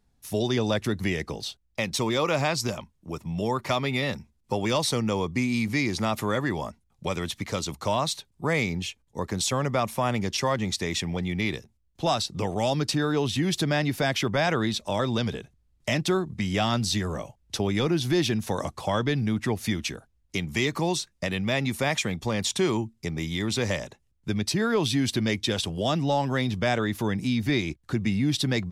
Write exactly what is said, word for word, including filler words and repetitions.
fully electric vehicles. And Toyota has them, with more coming in. But we also know a B E V is not for everyone, whether it's because of cost, range, or concern about finding a charging station when you need it. Plus, the raw materials used to manufacture batteries are limited. Enter Beyond Zero, Toyota's vision for a carbon-neutral future. In vehicles and in manufacturing plants, too, in the years ahead. The materials used to make just one long-range battery for an E V could be used to make